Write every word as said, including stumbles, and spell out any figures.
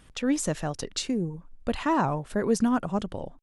Teresa felt it too, but how, for it was not audible.